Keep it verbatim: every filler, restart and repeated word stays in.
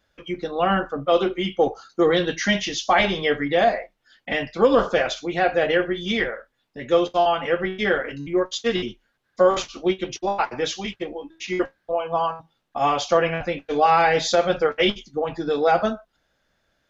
you can learn from other people who are in the trenches fighting every day. And Thriller Fest, we have that every year. That goes on every year in New York City, first week of July. This week, it will this year going on, uh, starting I think July seventh or eighth, going through the eleventh.